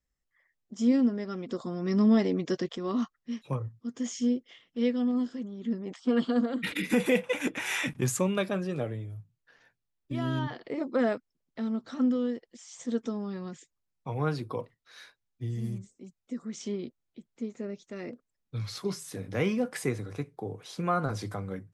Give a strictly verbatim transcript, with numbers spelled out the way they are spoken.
自由の女神とかも目の前で見たときは、え、はい。私、映画の中にいるみたいな。え、そんな感じになるんや。えいー、やー、やっぱ、あの、感動すると思います。あ、マジか。えぜひー、行ってほしい。行っていただきたい。でもそうっすよね。大学生とか結構暇な時間がいっ